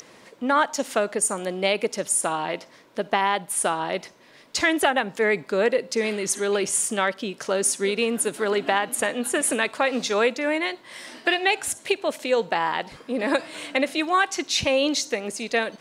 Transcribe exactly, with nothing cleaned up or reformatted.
not to focus on the negative side, the bad side. Turns out I'm very good at doing these really snarky, close readings of really bad sentences, and I quite enjoy doing it. But it makes people feel bad, you know? And if you want to change things, you don't